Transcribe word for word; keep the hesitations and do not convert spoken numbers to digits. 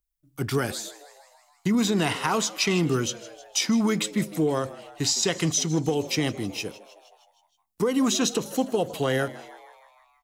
address. He was in the House chambers two weeks before his second Super Bowl championship. Brady was just a football player